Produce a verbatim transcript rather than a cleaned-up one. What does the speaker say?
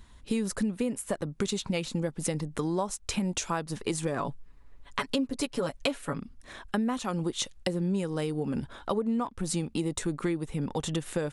He was convinced that the British nation represented the lost ten tribes of Israel, and in particular Ephraim, a matter on which, as a mere laywoman, I would not presume either to agree with him or to defer